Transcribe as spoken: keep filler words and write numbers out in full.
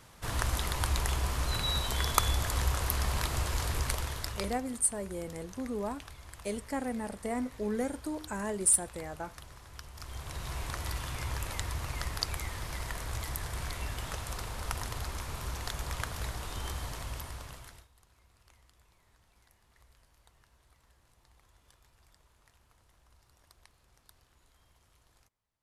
Erabiltzaileen helburua elkarren artean ulertu ahal izatea da.